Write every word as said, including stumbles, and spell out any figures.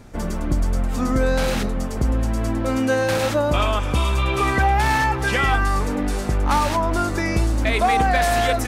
Forever and ever. Uh, Forever young. I wanna be. Hey, may the best of your